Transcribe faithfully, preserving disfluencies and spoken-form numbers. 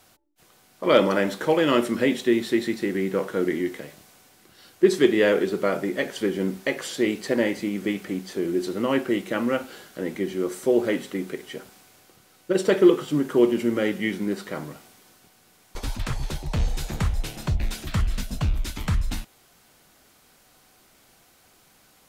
Hello, my name's Colin, I'm from H D C C T V dot co dot U K. This video is about the X-Vision X C ten eighty V P two. This is an I P camera and it gives you a full H D picture. Let's take a look at some recordings we made using this camera.